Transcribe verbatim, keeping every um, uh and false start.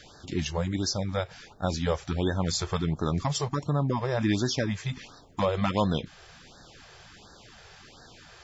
اجماعی میرسن و از یافته‌های هم استفاده میکنن. میخوام صحبت کنم با آقای علیرضا شریفی، قائم مقام